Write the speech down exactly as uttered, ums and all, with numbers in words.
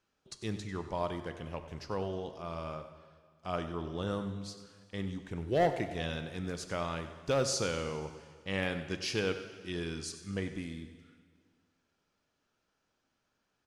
into your body that can help control uh, uh, your limbs, and you can walk again, and this guy does so, and the chip is maybe